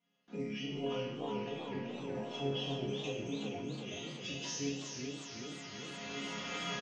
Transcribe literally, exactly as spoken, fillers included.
Et généralement, les compléments en fonction des probabilités fixées.